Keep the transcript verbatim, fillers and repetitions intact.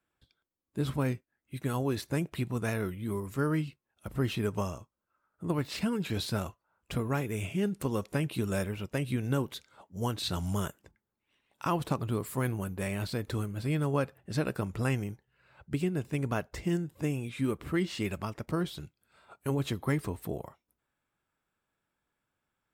This way, you can always thank people that are, you're very appreciative of. In other words, challenge yourself to write a handful of thank you letters or thank you notes once a month. I was talking to a friend one day. I said to him, I said, you know what? Instead of complaining, begin to think about ten things you appreciate about the person and what you're grateful for.